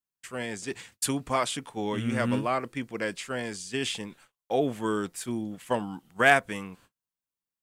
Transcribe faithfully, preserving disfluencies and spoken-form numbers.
transit. Tupac Shakur, mm-hmm. you have a lot of people that transition over to from rapping